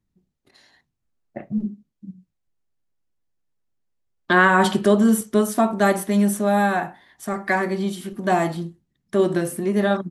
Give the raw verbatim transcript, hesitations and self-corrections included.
Ah, acho que todas, todas as faculdades têm a sua, sua carga de dificuldade. Todas, literalmente.